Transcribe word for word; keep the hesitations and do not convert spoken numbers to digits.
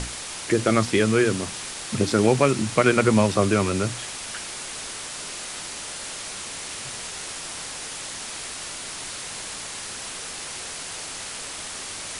qué están haciendo y demás. No sé, ¿vos cuál, cuál es la que más usas últimamente?